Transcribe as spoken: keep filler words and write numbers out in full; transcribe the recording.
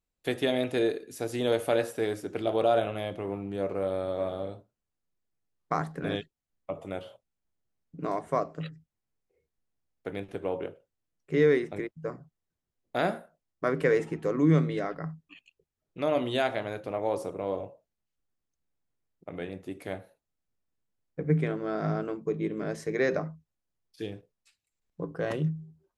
Effettivamente, Sasino che fareste se per lavorare non è proprio il miglior eh, non è Partner? il partner, No, affatto. per niente proprio. Che gli avevi An- scritto? Eh? Ma perché avevi scritto a lui o a Miyaka? No, no, Miyake mi ha detto una cosa, però vabbè, niente di che. E perché non, me la- non puoi dirmela, è segreta? Sì. Ok.